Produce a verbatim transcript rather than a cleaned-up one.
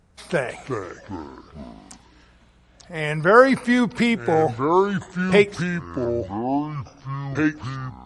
thing. And very few people, and very few take, people take